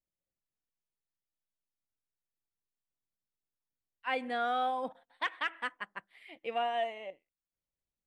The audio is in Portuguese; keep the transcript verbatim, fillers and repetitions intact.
Ai, não. Eu, ah, é,